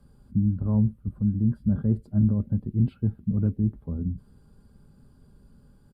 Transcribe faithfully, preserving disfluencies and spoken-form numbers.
Raum für von links nach rechts angeordnete Inschriften oder Bildfolgen.